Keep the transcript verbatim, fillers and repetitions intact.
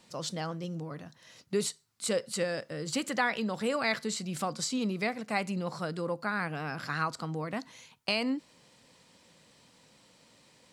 Het al snel een ding worden. Dus ze, ze uh, zitten daarin nog heel erg tussen die fantasie en die werkelijkheid die nog uh, door elkaar uh, gehaald kan worden. En